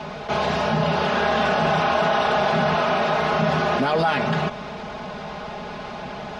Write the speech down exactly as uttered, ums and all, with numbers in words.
Now Lang.